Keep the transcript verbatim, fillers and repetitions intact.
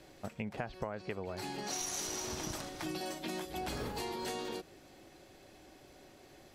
in cash prize giveaway.